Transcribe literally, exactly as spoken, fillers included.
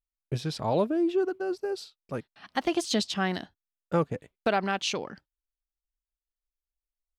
Is this all of Asia that does this? Like, I think it's just China. Okay. But I'm not sure.